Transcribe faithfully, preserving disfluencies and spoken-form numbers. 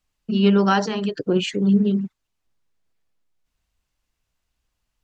ये लोग आ जाएंगे तो कोई इशू नहीं है।